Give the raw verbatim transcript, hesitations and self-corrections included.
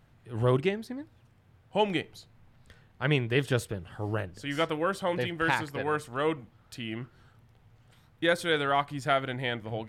Road games, you mean? Home games. I mean, they've just been horrendous. So you've got the worst home they've team versus the worst road team. Yesterday, the Rockies have it in hand the whole